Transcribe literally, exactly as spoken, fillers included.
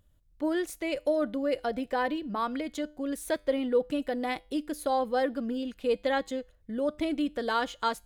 पुलस ते होर दुए अधिकारी मामले च कुल सत्तरें लोकें कन्नै इक सौ वर्ग मील खेतरा च लोथें दी तलाश आस्तै